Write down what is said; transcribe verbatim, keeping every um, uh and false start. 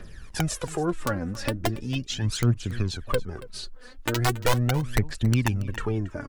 Since the four friends had been each in search of his equipments, there had been no fixed meeting between them.